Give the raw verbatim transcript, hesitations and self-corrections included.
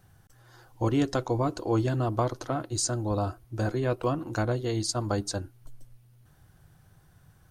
Horietako bat Oihana Bartra izango da, Berriatuan garaia izan baitzen.